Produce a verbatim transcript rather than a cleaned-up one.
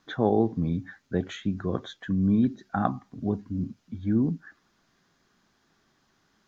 told me that she got to meet up with you.